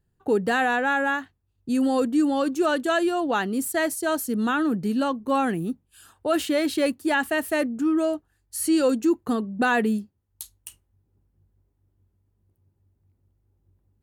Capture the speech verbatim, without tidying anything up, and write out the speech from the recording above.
kò dára rárá. Ìwọ̀n òdiwọ̀n ojú ọjọ́ yóò wà ní sẹ́lsíọ̀sì márùndínlọ́gọ́rin. Ó ṣeé ṣe kí afẹ́fẹ́ dúró sí ojú kan gbári.